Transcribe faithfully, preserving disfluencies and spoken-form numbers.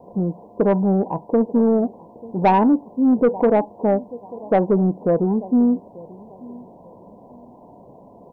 místních stromů a keřů, vánoční dekorace, sazenice růží,